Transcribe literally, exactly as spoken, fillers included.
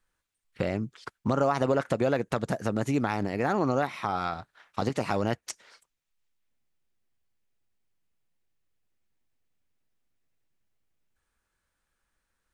فاهم؟ مره واحده بقول لك طب يلا، طب طب ما تيجي معانا يا جدعان، وانا رايح آه، حديقه الحيوانات.